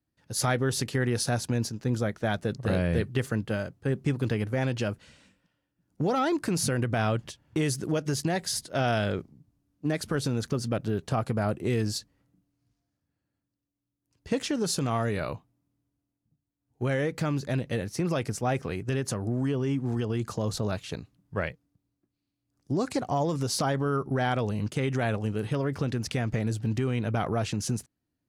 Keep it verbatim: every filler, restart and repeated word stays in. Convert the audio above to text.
cybersecurity assessments and things like that that, that, right. that different uh, people can take advantage of. What I'm concerned about is what this next uh, next person in this clip is about to talk about is picture the scenario where it comes, and it, it seems like it's likely, that it's a really, really close election. Right. Look at all of the cyber rattling, cage rattling that Hillary Clinton's campaign has been doing about Russians since